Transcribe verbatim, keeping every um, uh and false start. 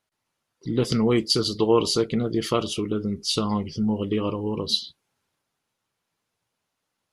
Tella tenwa yettas-d ɣur-s akken ad ifaṛes ula d netta deg tmuɣli ɣer ɣur-s.